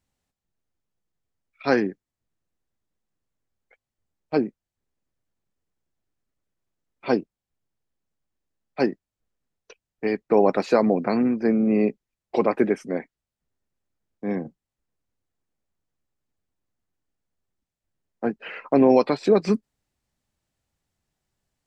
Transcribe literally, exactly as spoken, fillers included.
はい。はい。はい。はい。えーっと、私はもう断然に戸建てですね。うん。はい。あの、私はずっ